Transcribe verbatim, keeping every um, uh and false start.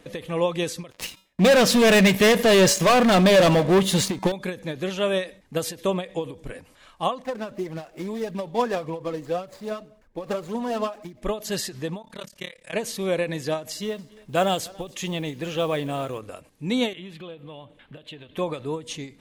tehnologije smrti. Mera suvereniteta je stvarna mera mogućnosti konkretne države da se tome odupre. Alternativna i ujedno bolja globalizacija podrazumeva i proces demokratske resuverenizacije danas potčinjenih država i naroda. Nije izgledno da će do toga doći